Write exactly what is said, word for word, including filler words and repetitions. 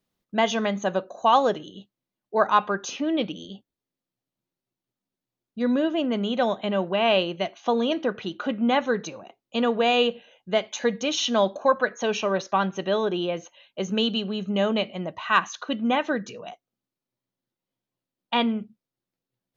measurements of equality or opportunity, you're moving the needle in a way that philanthropy could never do it, in a way that traditional corporate social responsibility, as, as maybe we've known it in the past, could never do it. And